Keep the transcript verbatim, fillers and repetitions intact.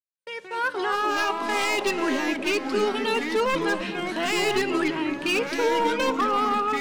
Et par là, près du moulin qui tourne, tourne, près du moulin qui tournera.